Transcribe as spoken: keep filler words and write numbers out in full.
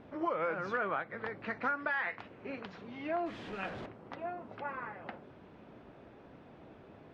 Words? Uh, Roebuck, uh, come back. It's useless. You fail.